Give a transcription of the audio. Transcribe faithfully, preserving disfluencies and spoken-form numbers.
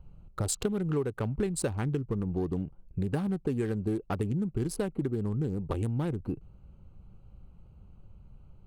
கஸ்டமருங்களோட கம்ப்ளைண்ட்ஸ handle பண்ணும்போதும் நிதானத்தை இழந்து அதை இன்னும் பெருசாக்கிடுவேனோன்னு பயமா இருக்கு.